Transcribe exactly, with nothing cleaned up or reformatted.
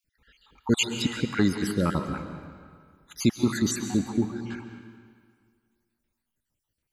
— почти тихо произнесла она, вцепившись в куклу.